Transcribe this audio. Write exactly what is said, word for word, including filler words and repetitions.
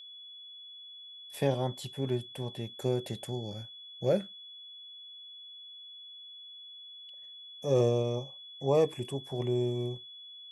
Faire un petit peu le tour des côtes et tout, ouais. Ouais? Euh, ouais, plutôt pour le